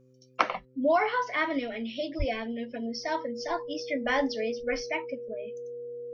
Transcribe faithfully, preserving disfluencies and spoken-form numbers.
Morehouse Avenue and Hagley Avenue from the south and southeastern boundaries, respectively.